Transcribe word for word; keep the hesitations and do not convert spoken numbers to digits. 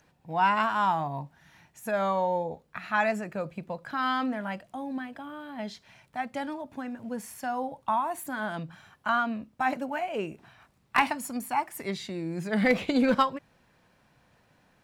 Wow. So how does it go? People come, they're like, oh my gosh, that dental appointment was so awesome. Um, by the way, I have some sex issues, or can you help me?